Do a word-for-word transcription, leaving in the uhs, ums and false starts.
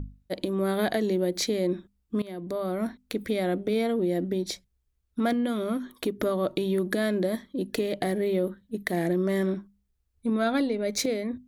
I mwaka alip acel mia aboro ki pyera abiro wiye abic ma nongo kipoko i Uganda i ker aryo i kare meno. I mwaka alip acel